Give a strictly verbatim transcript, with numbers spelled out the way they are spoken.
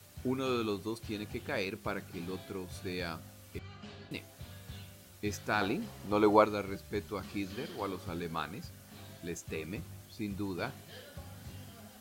Uno de los dos tiene que caer para que el otro sea... Stalin no le guarda respeto a Hitler o a los alemanes, les teme, sin duda.